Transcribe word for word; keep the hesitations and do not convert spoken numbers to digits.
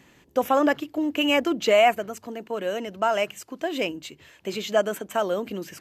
Tô falando aqui com quem é do jazz, da dança contemporânea, do balé, que escuta a gente. Tem gente da dança de salão que não se